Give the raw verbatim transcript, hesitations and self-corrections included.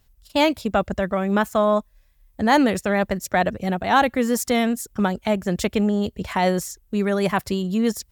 can't keep up with their growing muscle. And then there's the rampant spread of antibiotic resistance among eggs and chicken meat, because we really have to use